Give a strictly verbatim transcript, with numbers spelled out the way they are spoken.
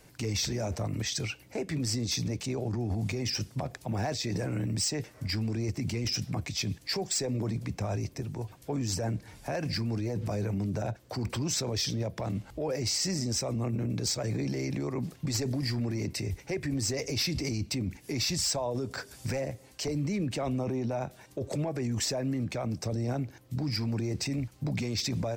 gençliğe atanmıştır. Hepimizin içindeki o ruhu genç tutmak ama her şeyden önemlisi Cumhuriyeti genç tutmak için çok sembolik bir tarihtir bu. O yüzden her Cumhuriyet Bayramı'nda Kurtuluş Savaşı'nı yapan o eşsiz insanların önünde saygıyla eğiliyorum. Bize bu Cumhuriyeti, hepimize eşit eğitim, eşit sağlık ve kendi imkanlarıyla okuma ve yükselme imkanı tanıyan bu Cumhuriyet'in bu Gençlik Bayramı